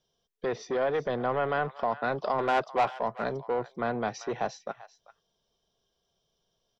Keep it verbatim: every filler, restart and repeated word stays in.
بسیاری به نام من خواهند آمد و خواهند گفت من مسیح هستم.